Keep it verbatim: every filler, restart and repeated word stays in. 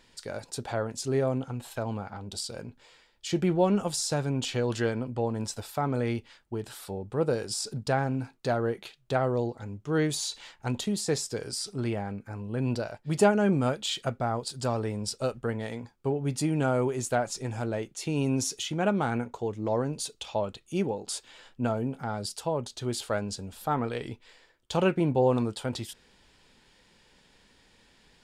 to parents Leon and Thelma Anderson. She'd be one of seven children born into the family, with four brothers, Dan, Derek, Daryl and Bruce, and two sisters, Leanne and Linda. We don't know much about Darlene's upbringing, but what we do know is that in her late teens, she met a man called Lawrence Todd Ewalt, known as Todd to his friends and family. Todd had been born on the twenty-third